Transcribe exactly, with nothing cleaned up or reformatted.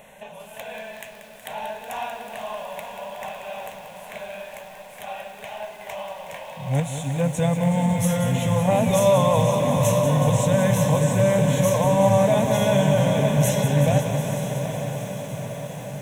مثل تمام شهدا حسین حسین شعارمه